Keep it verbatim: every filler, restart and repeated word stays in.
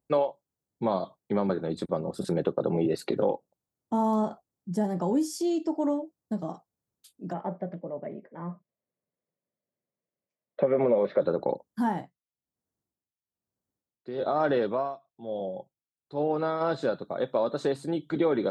の、まあ、今までの一番のおすすめとかでもいいですけど。ああ、じゃあなんか美味しいところ、なんか、があったところがいいかな。食べ物が美味しかったとこ。はい。であれば、もう、東南アジアとか、やっぱ私エスニック料理が